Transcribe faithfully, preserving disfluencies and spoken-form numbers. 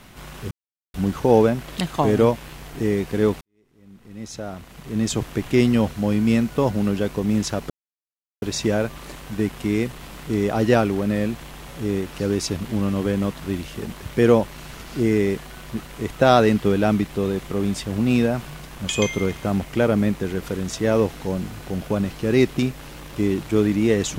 es muy joven, es joven. pero eh, creo que en, en, esa, en esos pequeños movimientos uno ya comienza a apreciar de que eh, hay algo en él eh, que a veces uno no ve en otro dirigente. Pero eh, está dentro del ámbito de Provincias Unidas. Nosotros estamos claramente referenciados con, con Juan Schiaretti, que yo diría es